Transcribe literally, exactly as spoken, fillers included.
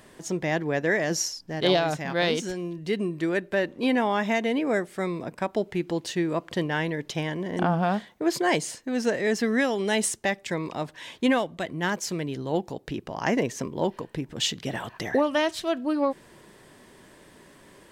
some bad weather, as that yeah, always happens, right. and didn't do it. But, you know, I had anywhere from a couple people to up to nine or ten, and uh-huh. it was nice. It was a, it was a real nice spectrum of, you know, but not so many local people. I think some local people should get out there. Well, that's what we were